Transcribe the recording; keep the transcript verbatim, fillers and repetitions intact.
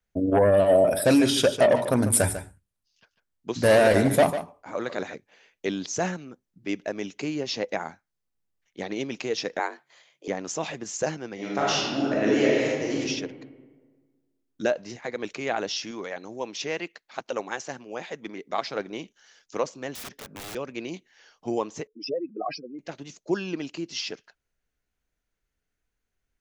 واخلي الشقه اكتر من سهم. بص هقول ده لك على حاجه، ينفع؟ هقول لك على حاجه. السهم بيبقى ملكيه شائعه. يعني ايه ملكيه شائعه؟ يعني صاحب السهم ما ينفعش يقول انا ليا الحته دي في الشركه. لا، دي حاجه ملكيه على الشيوع. يعني هو مشارك حتى لو معاه سهم واحد ب عشرة جنيه في راس مال شركه بمليار جنيه، هو مشارك بال عشرة جنيه بتاعته دي في كل ملكيه الشركه.